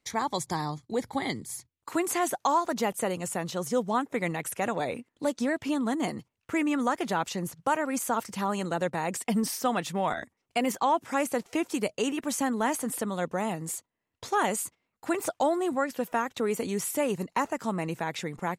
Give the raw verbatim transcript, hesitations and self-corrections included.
travel style with Quince. Quince has all the jet-setting essentials you'll want for your next getaway, like European linen, premium luggage options, buttery soft Italian leather bags, and so much more. And is all priced at fifty to eighty percent less than similar brands. Plus, Quince only works with factories that use safe and ethical manufacturing practices.